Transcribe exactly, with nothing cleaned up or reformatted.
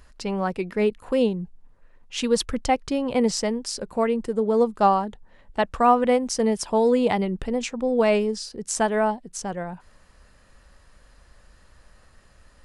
acting like a great queen. She was protecting innocence according to the will of God, that providence in its holy and impenetrable ways, et cetera, et cetera.